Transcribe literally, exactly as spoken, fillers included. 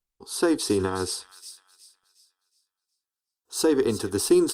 Save scene as. Save it into the scenes